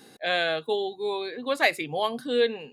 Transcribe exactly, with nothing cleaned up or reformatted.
เออกูกูกูใส่สีม่วงขึ้น